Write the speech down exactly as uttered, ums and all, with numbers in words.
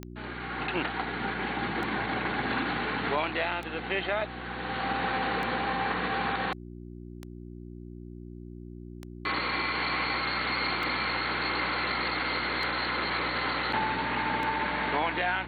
Going down to the fish hut. Going down.